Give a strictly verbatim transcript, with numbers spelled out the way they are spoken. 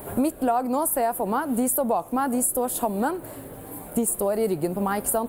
Mitt lag nå ser jeg for meg, de står bak meg, de står sammen, de står i ryggen på meg, ikke sant?